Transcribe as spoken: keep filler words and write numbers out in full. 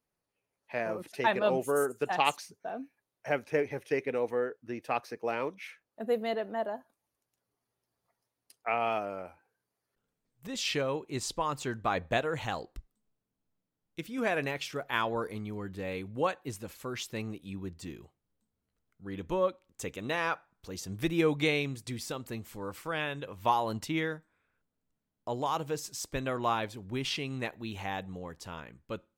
have Which taken I'm over the toxic have ta- have taken over the Toxic Lounge. And they've made it meta. Uh This show is sponsored by BetterHelp. If you had an extra hour in your day, what is the first thing that you would do? Read a book, take a nap, play some video games, do something for a friend, volunteer. A lot of us spend our lives wishing that we had more time, but